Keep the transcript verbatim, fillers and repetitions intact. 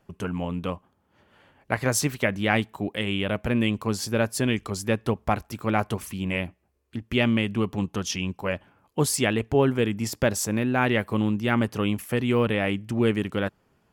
tutto il mondo. La classifica di I Q Air prende in considerazione il cosiddetto particolato fine, il P M due virgola cinque, ossia le polveri disperse nell'aria con un diametro inferiore ai due virgola